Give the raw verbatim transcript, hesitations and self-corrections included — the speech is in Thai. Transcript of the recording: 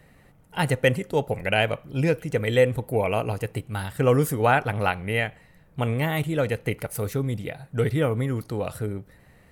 อาจจะเป็นที่ตัวผมก็ได้แบบเลือกที่จะไม่เล่นเพราะกลัวแล้วเราจะติดมาคือเรารู้สึกว่าหลังๆเนี่ยมันง่ายที่เราจะติดกับโซเชียลมีเดียโดยที่เราไม่รู้ตัวคือ